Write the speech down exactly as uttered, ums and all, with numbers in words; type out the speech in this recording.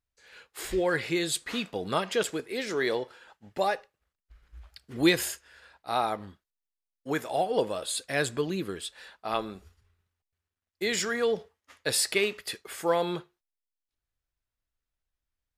for his people, not just with Israel, but with um, with all of us as believers. Um, Israel escaped from